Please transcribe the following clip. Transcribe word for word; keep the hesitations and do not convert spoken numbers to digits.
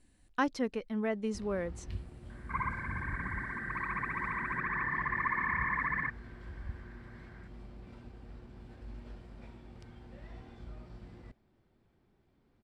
I took it and read these words.